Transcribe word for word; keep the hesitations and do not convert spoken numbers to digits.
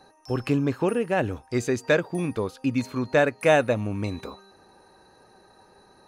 Porque el mejor regalo es estar juntos y disfrutar cada momento.